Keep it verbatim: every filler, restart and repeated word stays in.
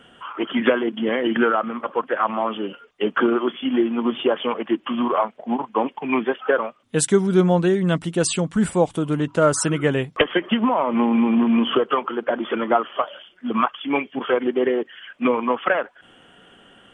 et qu'ils allaient bien et il leur a même apporté à manger. Et que aussi les négociations étaient toujours en cours, donc nous espérons. Est-ce que vous demandez une implication plus forte de l'État sénégalais? Effectivement, nous, nous, nous souhaitons que l'État du Sénégal fasse le maximum pour faire libérer nos, nos frères.